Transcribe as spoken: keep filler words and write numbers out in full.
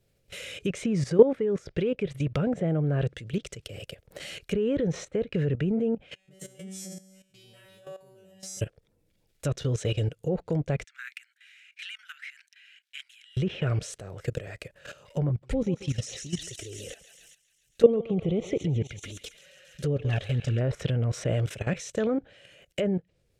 Ik zie zoveel sprekers die bang zijn om naar het publiek te kijken. Creëer een sterke verbinding met de mensen die naar jou komen luisteren. Dat wil zeggen oogcontact maken, glimlachen en je lichaamstaal gebruiken om een positieve sfeer te creëren. Toon ook interesse in je publiek door naar hen te luisteren als zij een vraag stellen en